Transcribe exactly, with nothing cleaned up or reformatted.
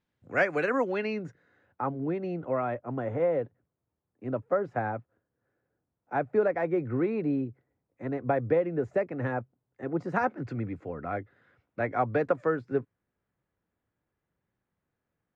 right? Whatever winnings I'm winning or I, I'm ahead in the first half, I feel like I get greedy and it, by betting the second half, and which has happened to me before, dog. Like, I'll bet the first... The,